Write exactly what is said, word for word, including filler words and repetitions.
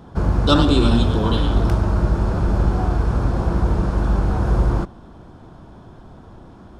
தம்பி வாங்கி போடுங்க.